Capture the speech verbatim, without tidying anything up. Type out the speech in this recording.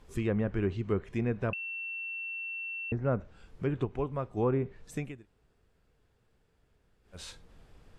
για μια περιοχή που εκτείνεται από το Island μέχρι το Port Macquarie στην κεντρική.